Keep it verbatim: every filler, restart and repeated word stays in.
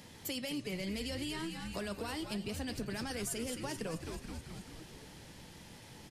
seis y veinte del mediodía, con lo cual empieza nuestro programa del seis al cuatro.